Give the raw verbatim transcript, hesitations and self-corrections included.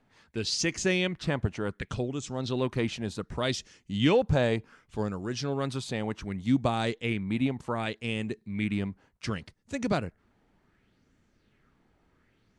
The six a.m. temperature at the coldest Runza location is the price you'll pay for an original Runza sandwich when you buy a medium fry and medium drink. Think about it.